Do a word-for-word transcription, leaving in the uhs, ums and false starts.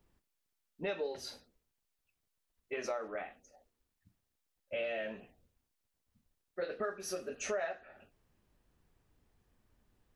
Nibbles is our rat. And for the purpose of the trap,